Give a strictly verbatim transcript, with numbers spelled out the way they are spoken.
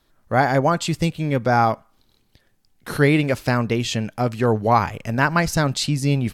right? I want you thinking about creating a foundation of your why. And that might sound cheesy and you've